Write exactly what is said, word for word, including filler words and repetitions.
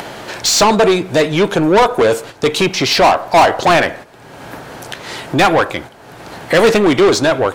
Somebody that you can work with that keeps you sharp. All right, planning. Networking. Everything we do is networking.